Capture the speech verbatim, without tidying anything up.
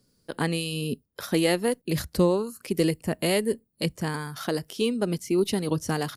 אני חייבת לכתוב כדי לתעד את החלקים במציאות שאני רוצה להכניס.